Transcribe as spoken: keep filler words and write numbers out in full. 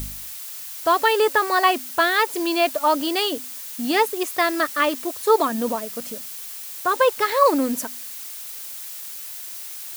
तपाईँले त मलाई पाँच मिनेटअघि नै यस स्थानमा आइपुग्छु भन्नुभएको थियो। तपाईँ कहाँ हुनुहुन्छ?